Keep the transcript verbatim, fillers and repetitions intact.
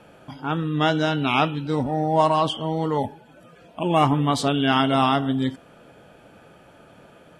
محمدا عبده ورسوله. اللهم صل على عبدك